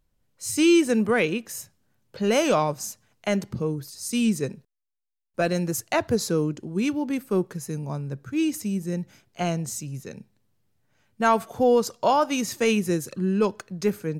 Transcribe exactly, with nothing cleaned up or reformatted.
season breaks, playoffs, and postseason. But in this episode, we will be focusing on the preseason and season. Now, of course, all these phases look different